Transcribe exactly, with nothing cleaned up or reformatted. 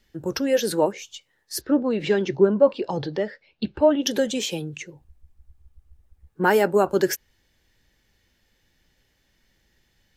Poczujesz złość? Spróbuj wziąć głęboki oddech i policz do dziesięciu. Maja była podekscytowana.